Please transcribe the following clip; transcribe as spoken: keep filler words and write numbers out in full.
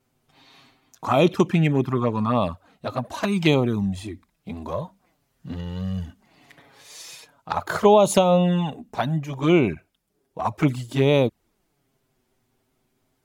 과일 토핑이 뭐 들어가거나 약간 파이 계열의 음식인가? 음. 아, 크로와상 반죽을 와플 기계에